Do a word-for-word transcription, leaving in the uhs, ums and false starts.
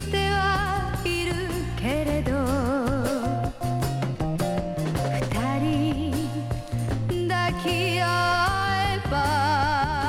てはいるけれど二人抱き合